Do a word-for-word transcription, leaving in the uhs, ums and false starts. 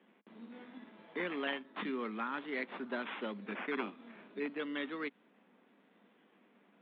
It led to a large exodus of the city, with the majority